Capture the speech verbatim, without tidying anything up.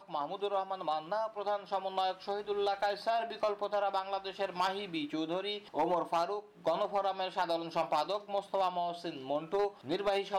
মাহমুদুর রহমান মান্না, প্রধান সমন্বয়ক শহীদুল্লাহ কায়সার, বিকল্পধারা বাংলাদেশের মাহি বি চৌধুরী, ওমর ফারুক, গণফোরামের সাধারণ সম্পাদক মোস্তফা মহসিন মন্টু, নির্বাহী